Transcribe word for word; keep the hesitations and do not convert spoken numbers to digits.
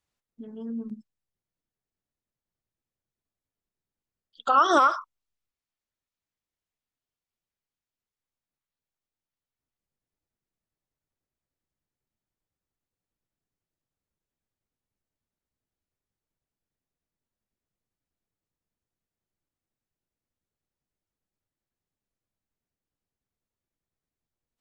Ừ. Có hả?